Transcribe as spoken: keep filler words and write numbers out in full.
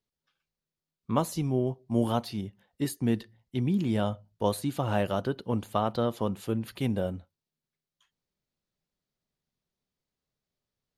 Massimo Moratti ist mit Emilia Bossi verheiratet und Vater von fünf Kindern.